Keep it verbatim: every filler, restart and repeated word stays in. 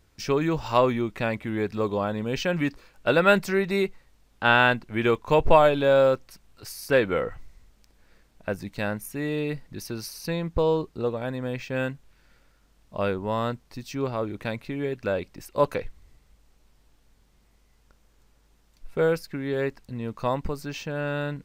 show you how you can create logo animation with Element three D and Video Copilot Saber. As you can see, this is simple logo animation. I want to teach you how you can create like this. Okay. First, create a new composition